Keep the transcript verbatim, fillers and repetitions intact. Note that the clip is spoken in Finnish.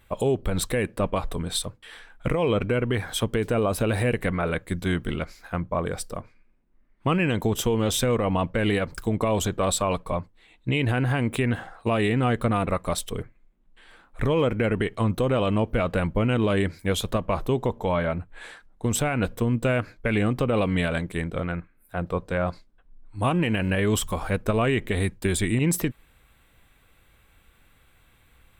Open Skate-tapahtumissa. Roller derby sopii tällaiselle herkemmällekin tyypille, hän paljastaa. Manninen kutsuu myös seuraamaan peliä, kun kausi taas alkaa. Niin hän hänkin lajiin aikanaan rakastui. Roller derby on todella nopeatempoinen laji, jossa tapahtuu koko ajan. Kun säännöt tuntee, peli on todella mielenkiintoinen, hän toteaa. Manninen ei usko, että laji kehittyisi instituutioon.